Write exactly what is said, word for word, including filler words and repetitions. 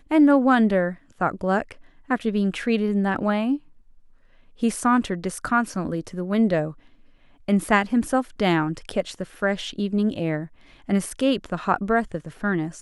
And no wonder, thought Gluck, after being treated in that way. He sauntered disconsolately to the window, and sat himself down to catch the fresh evening air and escape the hot breath of the furnace.